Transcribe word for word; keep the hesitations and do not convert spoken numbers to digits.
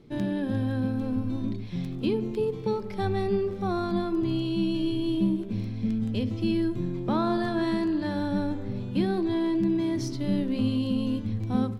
You people come and follow me. If you follow and love, you'll learn the mystery of